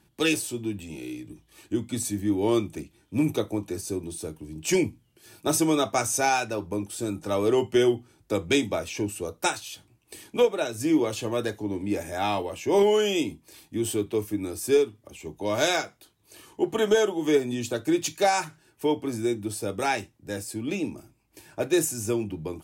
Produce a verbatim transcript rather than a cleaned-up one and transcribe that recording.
preço do dinheiro. E o que se viu ontem nunca aconteceu no século vinte e um. Na semana passada, o Banco Central Europeu também baixou sua taxa. No Brasil, a chamada economia real achou ruim e o setor financeiro achou correto. O primeiro governista a criticar foi o presidente do Sebrae, Décio Lima. A decisão do Banco